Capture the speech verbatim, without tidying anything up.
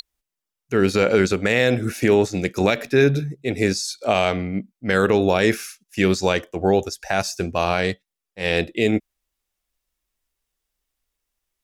there's a there's a man who feels neglected in his um, marital life, feels like the world has passed him by, and in